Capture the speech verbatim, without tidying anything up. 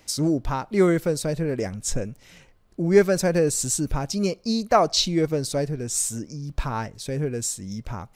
十五%， 六月份衰退了两成，五月份衰退了 百分之十四， 今年一到七月份衰退了 百分之十一， 衰退了 百分之十一。